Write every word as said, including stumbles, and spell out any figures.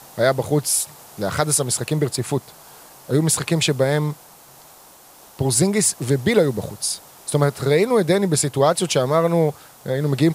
היה בחוץ ל-אחד עשר משחקים ברציפות. היו משחקים שבהם פורזינגיס וביל היו בחוץ. זאת אומרת, ראינו את דני בסיטואציות שאמרנו, היינו מגיעים